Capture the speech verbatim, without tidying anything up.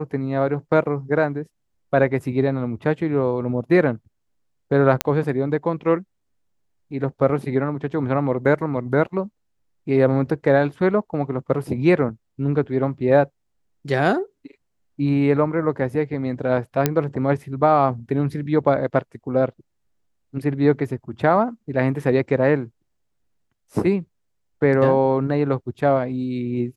tenía varios perros grandes para que siguieran al muchacho y lo, lo mordieran. Pero las cosas se dieron de control y los perros siguieron al muchacho, comenzaron a morderlo, morderlo. Y al momento que era el suelo, como que los perros siguieron, nunca tuvieron piedad. ¿Ya? Y el hombre lo que hacía es que mientras estaba siendo lastimado, él silbaba, tenía un silbido pa- particular, un silbido que se escuchaba y la gente sabía que era él. Sí, ¿Ya? pero nadie lo escuchaba y